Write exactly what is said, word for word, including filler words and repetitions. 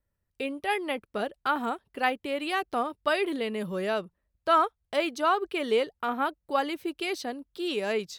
Internet पर अहाँ criteria तँ पढ़ि लेने होयब तँ एहि जॉब के लेल अहाँक क्वालिफिकेशन की अछि।